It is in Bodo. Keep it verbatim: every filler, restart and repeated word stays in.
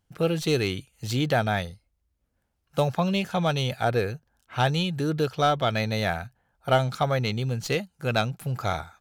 फोर जेरै जि दानाय। दंफांनि खामानि आरो हानि दो-दोख्ला बानायनाया रां खामायनायनि मोनसे गोनां फुंखा।